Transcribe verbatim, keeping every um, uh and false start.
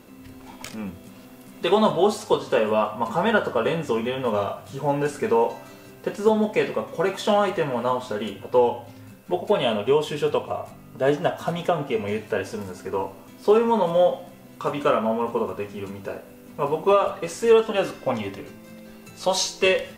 うん、でこの防湿庫自体は、まあ、カメラとかレンズを入れるのが基本ですけど、鉄道模型とかコレクションアイテムを直したり、あと僕ここにあの領収書とか大事な紙関係も入れてたりするんですけど、そういうものもカビから守ることができるみたい。まあ、僕は エスエル はとりあえずここに入れてる。そして